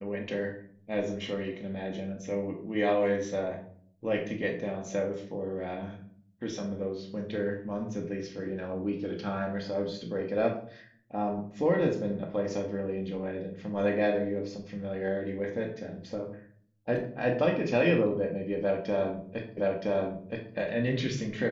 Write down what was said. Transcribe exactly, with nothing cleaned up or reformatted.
the winter, as I'm sure you can imagine. And so we always uh, like to get down south for uh, for some of those winter months, at least for, you know, a week at a time or so, just to break it up. Um, Florida has been a place I've really enjoyed, and from what I gather, you have some familiarity with it. Um, so I'd I'd like to tell you a little bit maybe about um, a- about um, a, a- an interesting trip